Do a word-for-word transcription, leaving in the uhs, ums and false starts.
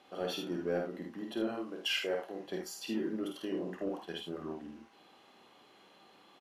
zahlreiche Gewerbegebiete mit Schwerpunkt Textilindustrie und Hochtechnologie.